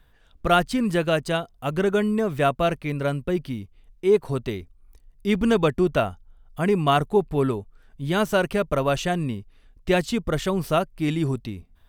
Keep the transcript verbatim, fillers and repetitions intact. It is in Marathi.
प्राचीन जगाच्या अग्रगण्य व्यापार केंद्रांपैकी एक होते, इब्न बटूता आणि मार्को पोलो यांसारख्या प्रवाश्यांनी त्याची प्रशंसा केली होती.